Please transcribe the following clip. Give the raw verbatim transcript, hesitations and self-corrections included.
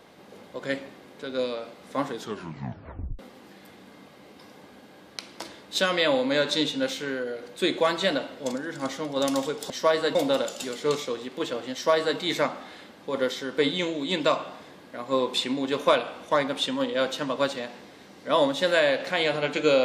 OK， 这个防水测试。下面我们要进行的是最关键的，我们日常生活当中会摔在碰到的，有时候手机不小心摔在地上，或者是被硬物硬到，然后屏幕就坏了，换一个屏幕也要千把块钱。然后我们现在看一下它的这个